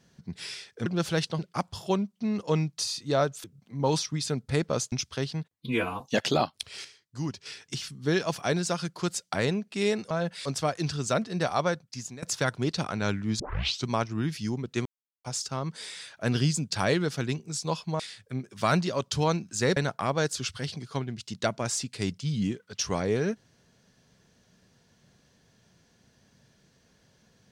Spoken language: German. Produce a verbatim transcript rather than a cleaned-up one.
Würden wir vielleicht noch abrunden und ja, Most Recent Papers sprechen? Ja. Ja, klar. Gut, ich will auf eine Sache kurz eingehen, und zwar interessant in der Arbeit, diese Netzwerk-Meta-Analyse, Systematic Review, mit dem wir verfasst haben, ein Riesenteil, wir verlinken es nochmal, waren die Autoren selbst eine Arbeit zu sprechen gekommen, nämlich die D A P A C K D-Trial.